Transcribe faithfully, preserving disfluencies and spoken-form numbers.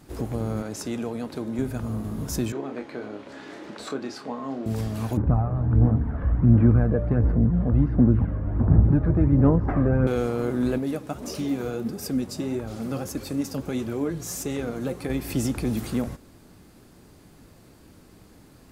pour euh, essayer de l'orienter au mieux vers un, un séjour avec euh, soit des soins ou un repas ou une durée adaptée à son envie, son besoin. De toute évidence, le, la meilleure partie euh, de ce métier euh, de réceptionniste employé de hall, c'est euh, l'accueil physique du client.